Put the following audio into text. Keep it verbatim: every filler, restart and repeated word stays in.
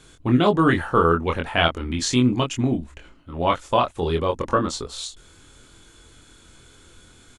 When Melbury heard what had happened, he seemed much moved, and walked thoughtfully about the premises.